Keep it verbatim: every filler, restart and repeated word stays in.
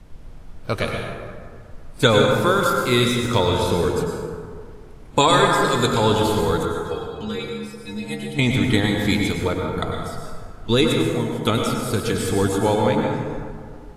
Okay. So, first is the College of Swords. Bards of the College of Swords are called blades, and they entertain through daring feats of weapon prowess. Blades perform stunts such as sword swallowing,